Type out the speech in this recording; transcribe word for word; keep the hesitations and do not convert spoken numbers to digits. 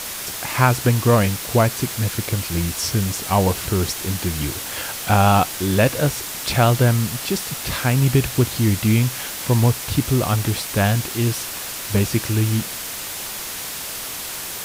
has been growing quite significantly since our first interview. Uh, let us tell them just a tiny bit what you're doing. From what people understand is basically